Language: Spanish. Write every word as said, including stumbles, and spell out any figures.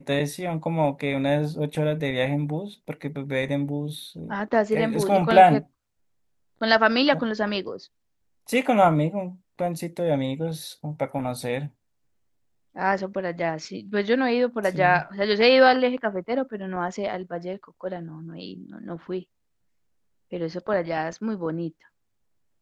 Entonces sí, son como que unas ocho horas de viaje en bus, porque pues voy a ir en bus. eh, Ah, te vas a ir en Es, es bus. como ¿Y un con qué? plan. ¿Con la familia o con los amigos? Sí, con los amigos, un plancito de amigos, como para conocer. Ah, eso por allá, sí. Pues yo no he ido por Sí. allá. O sea, yo sí he ido al eje cafetero, pero no hace al Valle del Cocora, no, no, he ido, no, no fui. Pero eso por allá es muy bonito.